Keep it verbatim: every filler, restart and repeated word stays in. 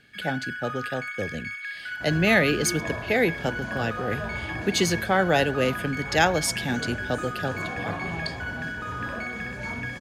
County Public Health Building. And Mary is with the Perry Public Library, which is a car ride away from the Dallas County Public Health Department.